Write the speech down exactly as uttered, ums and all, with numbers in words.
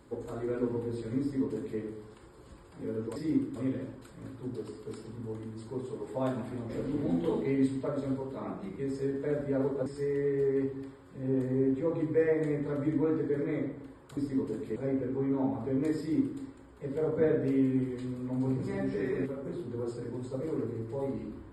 a livello professionistico, perché a livello sì, tu questo, questo tipo di discorso lo fai, ma fino a un certo punto, e i risultati sono importanti, che se perdi la rotta, se eh, giochi bene, tra virgolette, per me, perché lei per voi no, ma per me sì, e però perdi, non vuol dire niente, per questo devo essere consapevole che poi